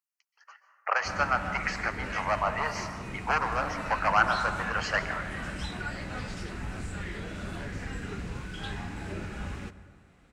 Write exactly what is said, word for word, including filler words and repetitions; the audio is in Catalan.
Resten antics camins ramaders i bordes o cabanes de pedra seca.